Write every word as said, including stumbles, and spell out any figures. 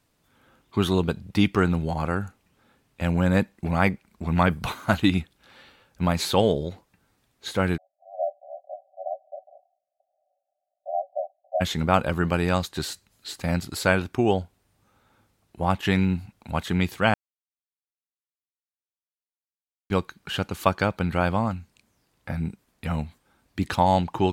who was a little bit deeper in the water. And when it, when I, when my body and my soul started crashing about, everybody else just stands at the side of the pool, watching, watching me thrash. Go shut the fuck up and drive on, and you know, be calm, cool.